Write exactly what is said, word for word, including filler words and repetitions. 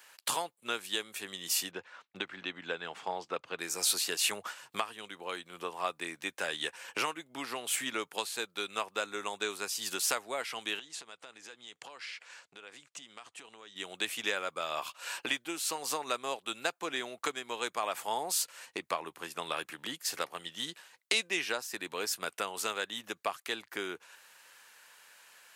trente-neuvième féminicide depuis le début de l'année en France, d'après les associations. Marion Dubreuil nous donnera des détails. Jean-Luc Boujon suit le procès de Nordal-Lelandais aux assises de Savoie à Chambéry. Ce matin, les amis et proches de la victime, Arthur Noyer, ont défilé à la barre. Les deux cents ans de la mort de Napoléon, commémorés par la France et par le président de la République cet après-midi, est déjà célébré ce matin aux Invalides par quelques